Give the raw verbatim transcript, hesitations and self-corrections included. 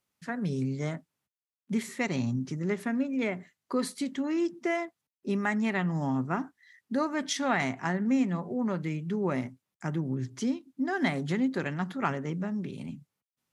famiglie differenti, delle famiglie costituite in maniera nuova, dove cioè almeno uno dei due adulti non è il genitore naturale dei bambini.